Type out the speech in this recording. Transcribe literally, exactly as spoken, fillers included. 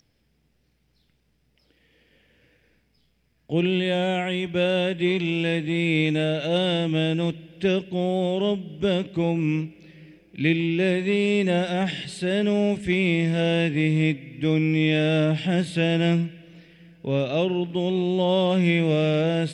قل يا عبادي الذين آمنوا اتقوا ربكم للذين أحسنوا في هذه الدنيا حسنة وأرض الله واسعة